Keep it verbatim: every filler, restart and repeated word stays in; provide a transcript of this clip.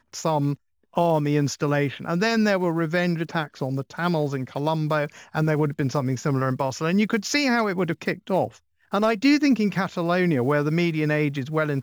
some army installation. And then there were revenge attacks on the Tamils in Colombo, and there would have been something similar in Barcelona. And you could see how it would have kicked off. And I do think in Catalonia, where the median age is well into